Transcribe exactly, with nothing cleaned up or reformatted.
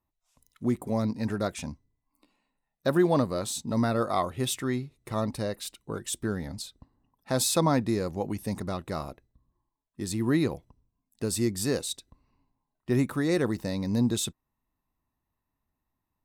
Week one Introduction. Every one of us, no matter our history, context, or experience, has some idea of what we think about God. Is He real? Does He exist? Did He create everything and then disappear?